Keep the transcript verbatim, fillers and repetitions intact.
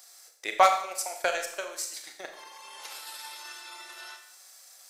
T'es pas con sans faire exprès aussi.